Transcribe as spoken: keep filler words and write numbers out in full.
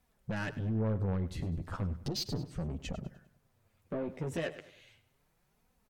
that you are going to become distant from each other. Right, because that